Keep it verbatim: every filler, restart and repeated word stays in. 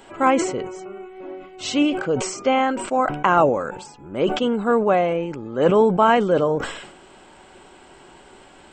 prices. She could stand for hours, making her way little by little